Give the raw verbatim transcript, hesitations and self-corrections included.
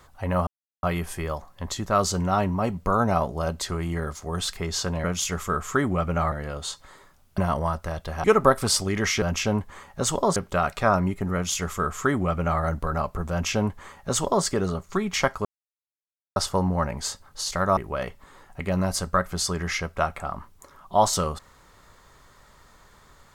I know how you feel. In two thousand nine, my burnout led to a year of worst-case scenario. Register for a free webinar. I do not want that to happen. Go to Breakfast Leadership Prevention, as well as dot com. You can register for a free webinar on burnout prevention, as well as get as a free checklist of successful mornings. Start off the way. Again, that's at breakfast leadership dot com. Also,